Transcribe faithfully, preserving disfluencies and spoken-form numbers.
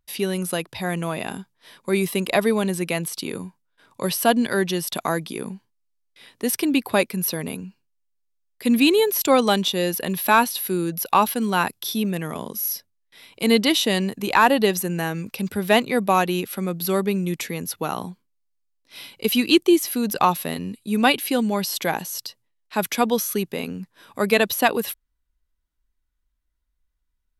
feelings like paranoia, where you think everyone is against you, or sudden urges to argue. This can be quite concerning. Convenience store lunches and fast foods often lack key minerals. In addition, the additives in them can prevent your body from absorbing nutrients well. If you eat these foods often, you might feel more stressed, have trouble sleeping, or get upset with